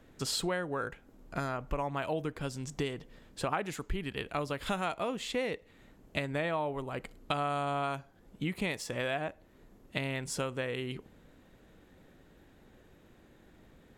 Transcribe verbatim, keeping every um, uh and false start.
a swear word, uh, but all my older cousins did. So I just repeated it. I was like, haha, oh shit. And they all were like, uh, you can't say that. And so they